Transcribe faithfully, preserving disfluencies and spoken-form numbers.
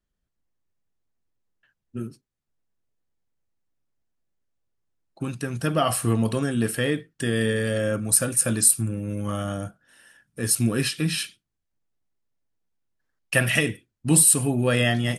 كنت متابع في رمضان اللي فات آه، مسلسل اسمه آه، اسمه ايش ايش. كان حلو. بص هو يعني